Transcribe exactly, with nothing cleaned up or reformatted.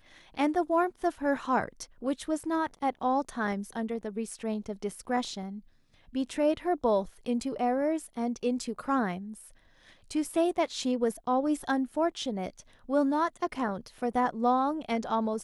and the warmth of her heart, which was not at all times under the restraint of discretion, betrayed her both into errors and into crimes. To say that she was always unfortunate will not account for that long and almost